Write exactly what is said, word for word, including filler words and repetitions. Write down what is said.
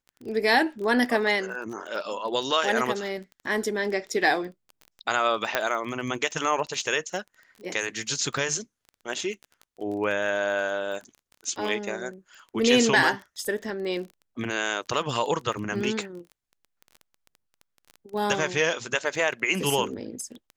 بجد وانا كمان. آه، والله وانا انا مت... كمان عندي مانجا كتير قوي. انا بحب، انا من المانجات اللي انا رحت اشتريتها يا. كانت جوجوتسو كايزن. ماشي. و اسمه ايه كان؟ اه. منين وتشينسو مان. بقى اشتريتها منين؟ من طلبها اوردر من امريكا. امم. دفع واو. فيها دافع فيها أربعين This is دولار. amazing.